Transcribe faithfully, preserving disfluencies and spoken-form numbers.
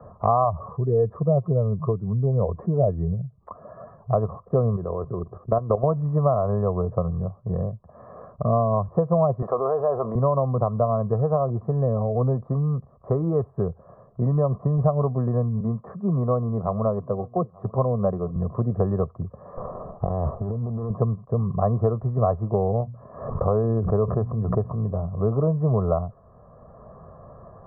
아, 우리 애 초등학교 가면 그 운동회 어떻게 가지? 아주 걱정입니다. 벌써부터. 난 넘어지지만 않으려고요, 저는요. 예. 어, 최송아 씨, 저도 회사에서 민원 업무 담당하는데 회사 가기 싫네요. 오늘 진, 제이에스, 일명 진상으로 불리는 민, 특이 민원인이 방문하겠다고 꽃 짚어놓은 날이거든요. 부디 별일 없길. 아, 이런 분들은 좀, 좀 많이 괴롭히지 마시고 덜 괴롭혔으면 좋겠습니다. 왜 그런지 몰라.